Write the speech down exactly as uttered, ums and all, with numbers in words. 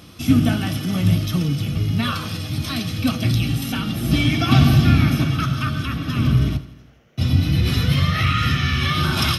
Should have left when I told you. Now, I gotta kill some sea monsters!